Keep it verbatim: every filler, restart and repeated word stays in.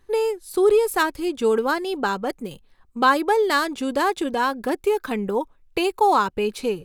ને સૂર્ય સાથે જોડવાની બાબતને બાઈબલના જુદા જુદા ગદ્યખંડો ટેકો આપે છે.